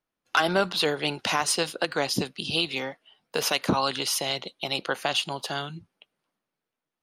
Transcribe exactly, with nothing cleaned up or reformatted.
"I'm observing passive-aggressive behavior," the psychologist said in a professional tone.